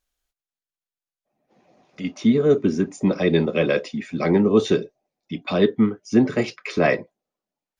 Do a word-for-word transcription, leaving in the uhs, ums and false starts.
Die Tiere besitzen einen relativ langen Rüssel, die Palpen sind recht klein.